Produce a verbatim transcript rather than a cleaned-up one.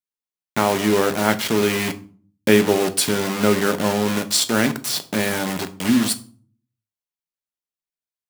how you are actually able to know your own strengths and use